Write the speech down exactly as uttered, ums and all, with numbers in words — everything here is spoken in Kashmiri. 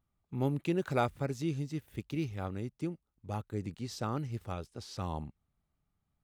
ممکنہٕ خلاف ورزی ہنٛز فکر ہیاونٲوۍ تِم باقٲعدگی سان حفاظتس سام ۔